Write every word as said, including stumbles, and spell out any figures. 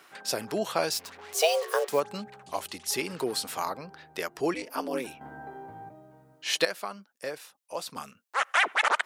Sein Buch heißt Zehn Antworten auf die zehn großen Fragen der Polyamorie. Stefan F. Osman.